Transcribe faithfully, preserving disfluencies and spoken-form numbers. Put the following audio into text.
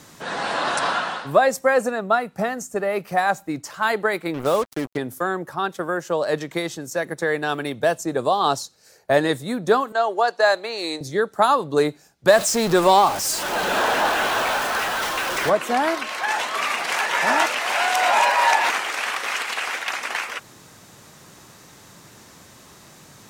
Vice President Mike Pence today cast the tie-breaking vote to confirm controversial Education Secretary nominee Betsy DeVos. And if you don't know what that means, you're probably Betsy DeVos. What's that? Huh?